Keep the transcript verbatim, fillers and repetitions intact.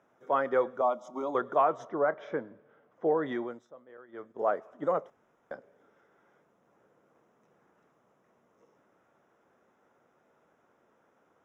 find out God's will or God's direction for you in some area of life. You don't have to do that.